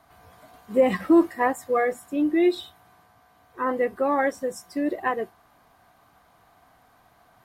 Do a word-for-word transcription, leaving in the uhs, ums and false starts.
The hookahs were extinguished and the guards stood at attention.